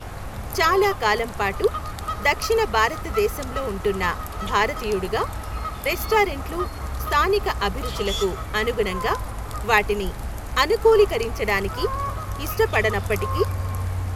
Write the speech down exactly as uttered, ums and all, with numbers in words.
చాలా కాలం పాటు దక్షిణ భారతదేశంలో ఉంటున్న భారతీయుడుగా, రెస్టారెంట్లు స్థానిక అభిరుచులకు అనుగుణంగా వాటిని అనుకూలీకరించడానికి ఇష్టపడనప్పటికీ,